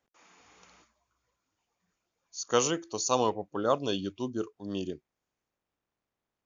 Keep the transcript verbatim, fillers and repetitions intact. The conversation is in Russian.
скажи кто самый популярный ютубер в мире